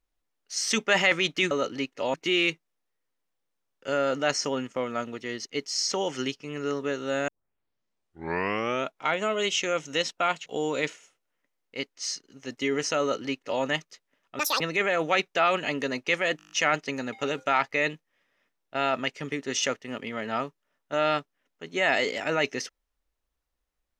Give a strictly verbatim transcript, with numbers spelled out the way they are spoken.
super heavy duty that leaked on the uh, less so in foreign languages. It's sort of leaking a little bit there. I'm not really sure if this batch or if it's the Duracell that leaked on it. I'm gonna give it a wipe down. I'm gonna give it a chance. I'm gonna put it back in. Uh, my computer's shouting at me right now. Uh, but yeah, I, I like this.